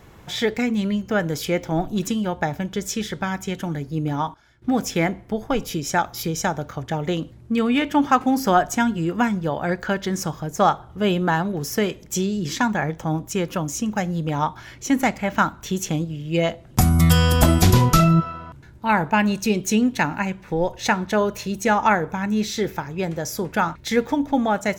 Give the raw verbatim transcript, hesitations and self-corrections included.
是该年龄段的学童已经有 百分之七十八 接种了疫苗，目前不会取消学校的口罩令。纽约中华公所将与万有儿科诊所合作，为满五岁及以上的儿童接种新冠疫苗，现在开放提前预约。阿尔巴尼郡警长艾普上周提交阿尔巴尼市法院的诉状，指控库莫在